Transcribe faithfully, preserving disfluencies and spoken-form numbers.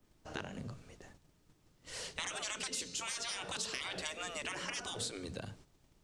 라는 겁니다. 여러분 이렇게 집중하지 않고 잘 되는 일은 하나도 없습니다.